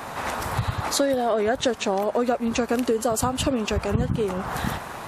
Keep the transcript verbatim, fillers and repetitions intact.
所以咧，我而家着咗，我入面着緊短袖衫，出面着緊一件